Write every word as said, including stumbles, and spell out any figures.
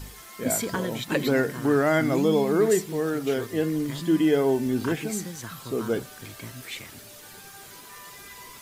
Yeah, so we're on a little early for the in-studio musicians, so that